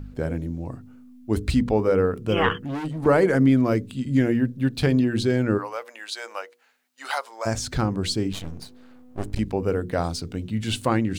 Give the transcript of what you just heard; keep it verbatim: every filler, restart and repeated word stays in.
that anymore with people that are that yeah. are right. I mean, like you know, you're you're ten years in or eleven years in, like you have less conversations with people that are gossiping. You just find your